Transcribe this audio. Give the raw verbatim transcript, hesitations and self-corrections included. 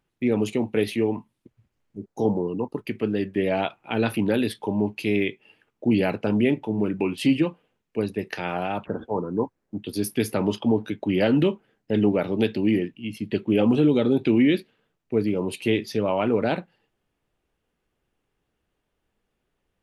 digamos que a un precio cómodo, ¿no? Porque pues la idea a la final es como que cuidar también como el bolsillo, pues de cada persona, ¿no? Entonces te estamos como que cuidando el lugar donde tú vives. Y si te cuidamos el lugar donde tú vives, pues digamos que se va a valorar.